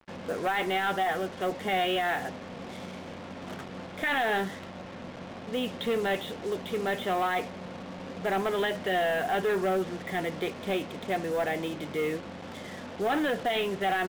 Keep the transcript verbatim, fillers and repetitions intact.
But right now that looks okay. I kind of, these too much, look too much alike, but I'm going to let the other roses kind of dictate to tell me what I need to do. One of the things that I'm